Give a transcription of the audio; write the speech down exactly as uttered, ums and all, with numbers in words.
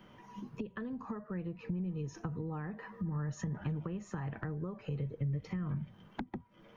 The unincorporated communities of Lark, Morrison, and Wayside are located in the town.